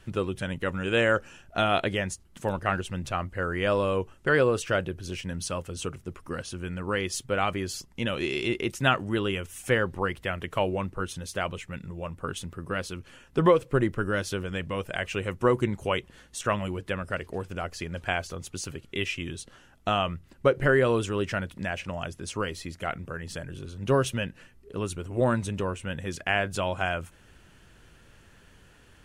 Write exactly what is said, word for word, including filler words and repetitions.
the lieutenant governor there, uh, against former Congressman Tom Perriello. Perriello's tried to position himself as sort of the progressive in the race, but obviously, you know, it, it's not really a fair breakdown to call one person establishment and one person progressive. They're both pretty progressive, and they both actually have broken quite strongly with Democratic orthodoxy in the past on specific issues. Um, but Perriello is really trying to nationalize this race. He's gotten Bernie Sanders' endorsement, Elizabeth Warren's endorsement. His ads all have